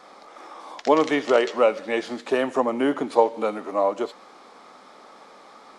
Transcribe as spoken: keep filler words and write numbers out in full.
One of these resignations came from a new consultant endocrinologist